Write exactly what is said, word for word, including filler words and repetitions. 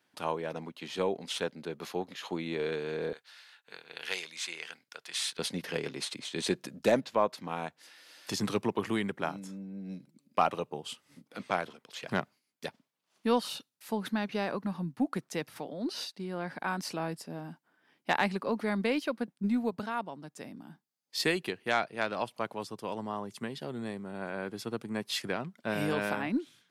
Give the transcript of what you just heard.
onthouden, ja, dan moet je zo ontzettende bevolkingsgroei uh, uh, realiseren. Dat is, dat is niet realistisch. Dus het dempt wat, maar... Het is een druppel op een gloeiende plaat. Een paar druppels. Een paar druppels, ja. ja. ja. Jos, volgens mij heb jij ook nog een boekentip voor ons, die heel erg aansluit, uh, ja, eigenlijk ook weer een beetje op het nieuwe Brabander thema. Zeker, ja, ja, de afspraak was dat we allemaal iets mee zouden nemen, uh, dus dat heb ik netjes gedaan. Uh, heel fijn.